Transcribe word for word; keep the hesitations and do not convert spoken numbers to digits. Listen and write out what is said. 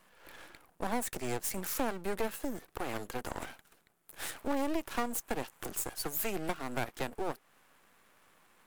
Och han skrev sin självbiografi på äldre dagar. Och enligt hans berättelse så ville han verkligen åt